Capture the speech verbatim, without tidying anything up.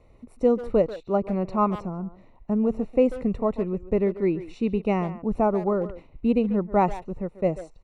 It still twitched like an automaton, and with a face contorted with bitter grief, she began, without a word, beating her breast with her fist.